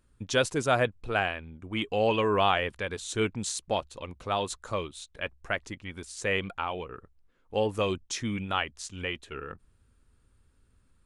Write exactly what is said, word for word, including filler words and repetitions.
Just as I had planned, we all arrived at a certain spot on Cloud's coast at practically the same hour, although two nights later.